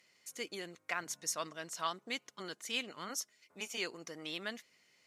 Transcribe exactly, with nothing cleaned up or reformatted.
ihren ganz besonderen Sound mit und erzählen uns, wie sie ihr Unternehmen